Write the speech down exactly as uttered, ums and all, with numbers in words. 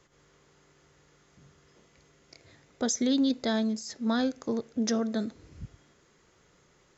последний танец майкл джордан